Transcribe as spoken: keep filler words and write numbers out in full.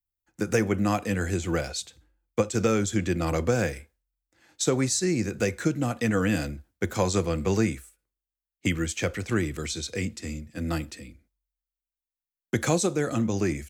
that they would not enter his rest, but to those who did not obey. So we see that they could not enter in because of unbelief. Hebrews chapter three, verses eighteen and nineteen. Because of their unbelief,